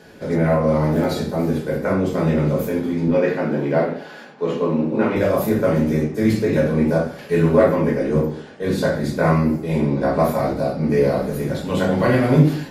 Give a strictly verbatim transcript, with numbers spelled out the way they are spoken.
A primera hora de la mañana se están despertando, están llegando al centro y no dejan de mirar, pues con una mirada ciertamente triste y atónita, el lugar donde cayó el sacristán en la Plaza Alta de Algeciras. Nos acompañan a mí